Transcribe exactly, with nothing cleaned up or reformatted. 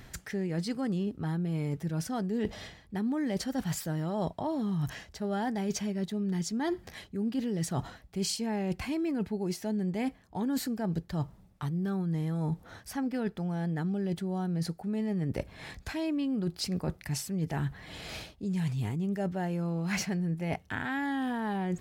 그 여직원이 마음에 들어서 늘 남몰래 쳐다봤어요. 어, 저와 나이 차이가 좀 나지만 용기를 내서 대시할 타이밍을 보고 있었는데 어느 순간부터 안 나오네요. 삼 개월 동안 남몰래 좋아하면서 고민했는데 타이밍 놓친 것 같습니다. 인연이 아닌가 봐요 하셨는데 아